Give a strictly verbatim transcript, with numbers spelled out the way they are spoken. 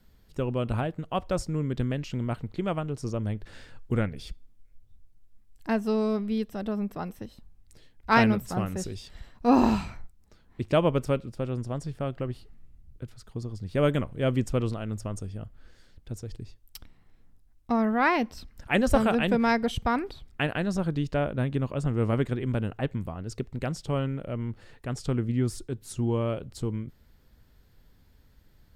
darüber unterhalten, ob das nun mit dem menschengemachten Klimawandel zusammenhängt oder nicht. Also wie zwanzig zwanzig. einundzwanzig. Oh. Ich glaube aber zwanzig zwanzig war, glaube ich, etwas Größeres nicht. Ja, aber genau. Ja, wie zwanzig einundzwanzig, ja. Tatsächlich. Alright. Eine Sache, Dann sind ein, wir mal gespannt. Ein, eine Sache, die ich da dahingehend noch äußern will, weil wir gerade eben bei den Alpen waren. Es gibt einen ganz tollen, ähm, ganz tolle Videos äh, zur, zum